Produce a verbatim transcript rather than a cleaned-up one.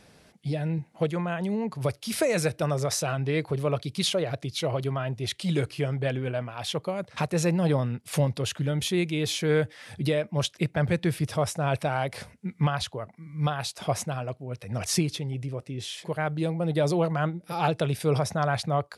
ilyen hagyományunk, vagy kifejezetten az a szándék, hogy valaki kisajátítsa a hagyományt, és kilökjön belőle másokat. Hát ez egy nagyon fontos különbség, és ö, ugye most éppen Petőfit használták, máskor mást használnak, volt egy nagy Széchenyi divat is korábbiakban. Ugye az Orbán általi felhasználásnak